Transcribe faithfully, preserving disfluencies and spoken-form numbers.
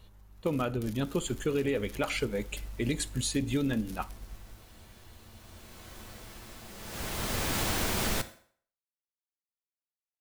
Thomas devait bientôt se quereller avec l'archevêque et l'expulser d'Ionannina.